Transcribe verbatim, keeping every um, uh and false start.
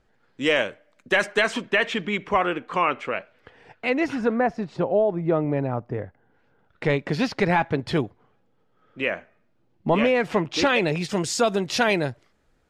Yeah, that's that's what that should be part of the contract. And this is a message to all the young men out there, okay? Because this could happen too. Yeah. My yeah. man from China, he's from southern China.